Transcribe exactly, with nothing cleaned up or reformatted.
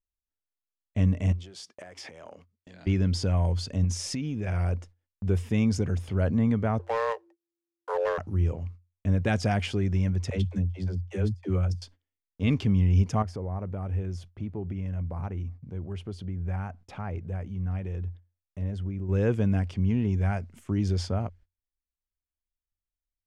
and, and just exhale, yeah. be themselves, and see that the things that are threatening about that are not real. And that that's actually the invitation that Jesus gives to us in community. He talks a lot about his people being a body, that we're supposed to be that tight, that united. And as we live in that community, that frees us up.